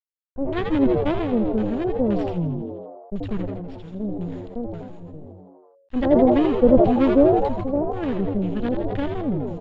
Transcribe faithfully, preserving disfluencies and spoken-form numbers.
And I believe that if you were going to fly with me, that I would go.